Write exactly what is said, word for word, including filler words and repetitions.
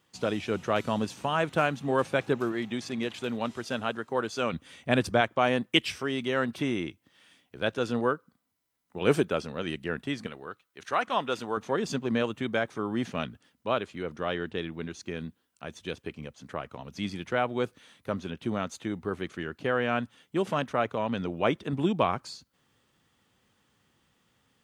Study showed Tricom is five times more effective at reducing itch than one percent hydrocortisone, and it's backed by an itch-free guarantee. If that doesn't work, well, if it doesn't work, the guarantee is going to work. If Tricom doesn't work for you, simply mail the tube back for a refund. But if you have dry, irritated winter skin, I'd suggest picking up some Tricom. It's easy to travel with, comes in a two-ounce tube, perfect for your carry-on. You'll find Tricom in the white and blue box.